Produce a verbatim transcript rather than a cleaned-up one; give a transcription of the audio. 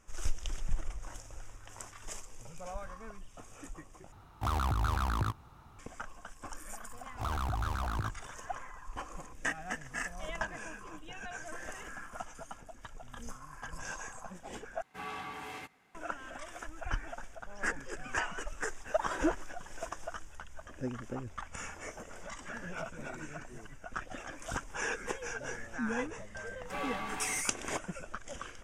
Está la vaca, Kevin. Thank you, thank you.